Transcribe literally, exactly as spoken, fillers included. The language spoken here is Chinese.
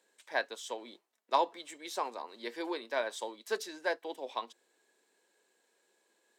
Pad 的收益，然后 B G B 上涨呢，也可以为你带来收益。这其实在多头行情